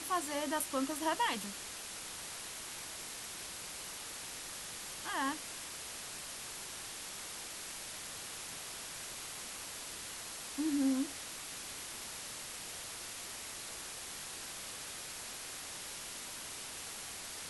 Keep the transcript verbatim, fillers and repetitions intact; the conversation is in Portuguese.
fazer das plantas remédio. É. Uhum.